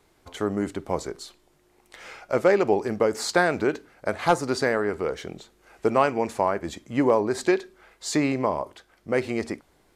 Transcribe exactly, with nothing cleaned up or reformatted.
to remove deposits. Available in both standard and hazardous area versions, the nine one five is U L listed, C E marked, making it